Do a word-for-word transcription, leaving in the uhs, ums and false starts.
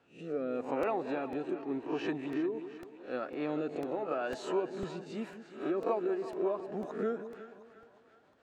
Euh, enfin voilà, on se dit à bientôt pour une prochaine vidéo. Euh, et en attendant, bah, sois positif et encore de l'espoir pour que